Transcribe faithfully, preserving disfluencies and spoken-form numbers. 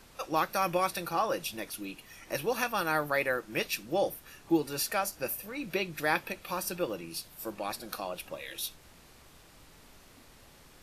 Locked On Boston College next week, as we'll have on our writer Mitch Wolf, who will discuss the three big draft pick possibilities for Boston College players.